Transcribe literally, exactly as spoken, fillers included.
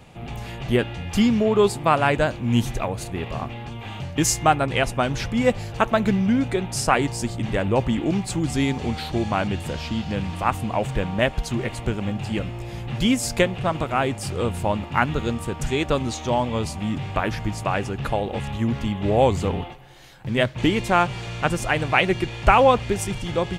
Der Teammodus war leider nicht auswählbar. Ist man dann erstmal im Spiel, hat man genügend Zeit, sich in der Lobby umzusehen und schon mal mit verschiedenen Waffen auf der Map zu experimentieren. Dies kennt man bereits äh, von anderen Vertretern des Genres, wie beispielsweise Call of Duty Warzone. In der Beta hat es eine Weile gedauert, bis sich die Lobby